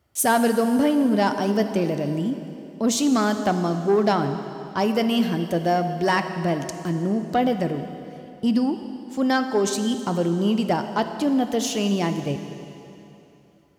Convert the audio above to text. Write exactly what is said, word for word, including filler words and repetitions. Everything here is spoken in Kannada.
ಸಾವಿರದ ಒಂಬೈನೂರ ಐವತ್ತೇಳರಲ್ಲಿ ಒಶಿಮಾ ತಮ್ಮ ಗೋಡಾನ್ ಐದನೇ ಹಂತದ ಬ್ಲ್ಯಾಕ್ ಬೆಲ್ಟ್ ಅನ್ನು ಪಡೆದರು. ಇದು ಫುನಾಕೋಶಿ ಅವರು ನೀಡಿದ ಅತ್ಯುನ್ನತ ಶ್ರೇಣಿಯಾಗಿದೆ.